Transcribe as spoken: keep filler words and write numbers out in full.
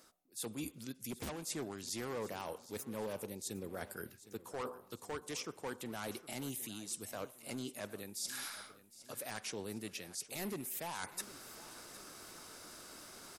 so we, the, the appellants here were zeroed out with no evidence in the record. The court, the court, district court denied any fees without any evidence of actual indigence. And in fact,